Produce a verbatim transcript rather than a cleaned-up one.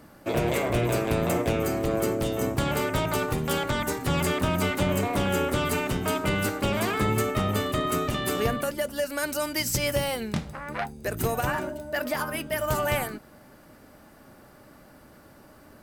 Li han tallat les mans a un dissident, per covard, per lladre i per dolent.